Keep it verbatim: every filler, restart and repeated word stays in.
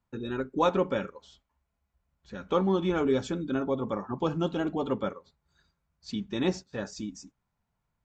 de tener cuatro perros. O sea, todo el mundo tiene la obligación de tener cuatro perros. No puedes no tener cuatro perros. Si tenés, o sea, si, si,